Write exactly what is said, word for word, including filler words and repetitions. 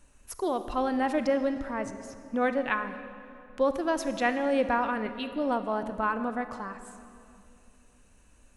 At school, Paula never did win prizes, nor did I. Both of us were generally about on an equal level at the bottom of our class.